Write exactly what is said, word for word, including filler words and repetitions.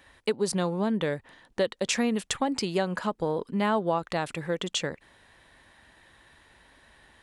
It was no wonder that a train of twenty young couple now walked after her to church.